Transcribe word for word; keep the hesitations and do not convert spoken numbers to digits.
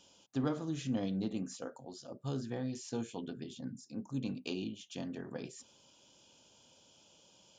The revolutionary knitting circles opposed various social divisions, including age, gender, race.